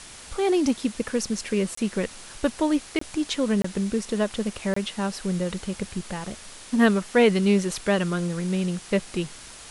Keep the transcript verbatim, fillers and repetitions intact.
planning to keep the Christmas tree a secret, but fully fifty children have been boosted up to the carriage house window to take a peep at it, and I'm afraid the news is spread among the remaining fifty.